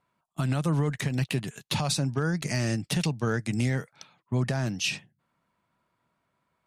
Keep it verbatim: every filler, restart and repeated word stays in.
Another road connected Tossenberg and Tittelberg near Rodange.